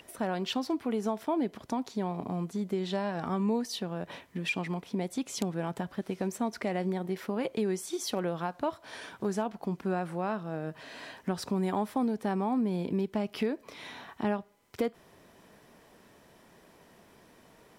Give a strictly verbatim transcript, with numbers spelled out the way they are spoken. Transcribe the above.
Ce sera alors une chanson pour les enfants, mais pourtant qui en, en dit déjà un mot sur le changement climatique, si on veut l'interpréter comme ça, en tout cas l'avenir des forêts, et aussi sur le rapport aux arbres qu'on peut avoir euh, lorsqu'on est enfant notamment, mais, mais pas que. Alors peut-être